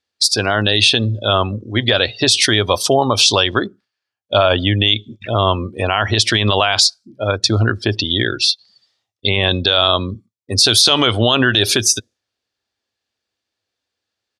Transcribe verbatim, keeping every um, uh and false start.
in our nation. Um, we've got a history of a form of slavery, uh, unique um, in our history in the last uh, two hundred fifty years. And um, and so some have wondered if it's the